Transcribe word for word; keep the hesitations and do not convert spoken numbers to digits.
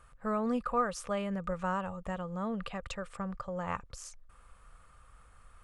Her only course lay in the bravado that alone kept her from collapse.